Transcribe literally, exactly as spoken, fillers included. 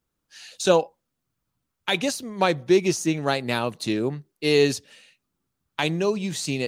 So I guess my biggest thing right now too is I know you've seen